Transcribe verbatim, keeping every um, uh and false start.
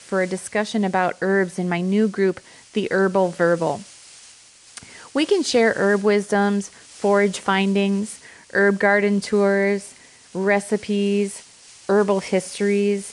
for a discussion about herbs in my new group, The Herbal Verbal. We can share herb wisdoms, forage findings, herb garden tours, recipes, herbal histories,